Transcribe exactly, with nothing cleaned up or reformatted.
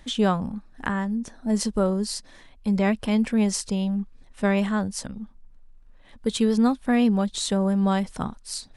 young and, I suppose, in their country esteem, very handsome. But she was not very much so in my thoughts,